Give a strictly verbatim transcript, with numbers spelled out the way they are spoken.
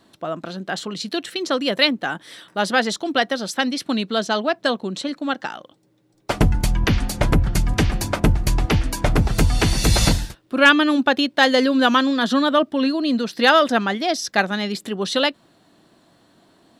Poden presentar sol·licituds fins al dia trenta. Les bases completes estan disponibles al web del Consell Comarcal. Programen un petit tall de llum demà en una zona del polígon industrial als Ametllers. Cardener Distribució Elèctrica